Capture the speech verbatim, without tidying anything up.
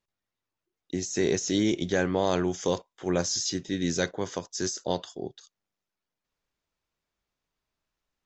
Il s'est essayé également à l'eau-forte pour la Société des Aquafortistes entre autres.